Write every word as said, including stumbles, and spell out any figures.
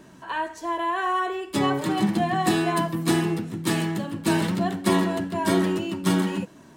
Acara di kafe Degavu di tempat pertama kali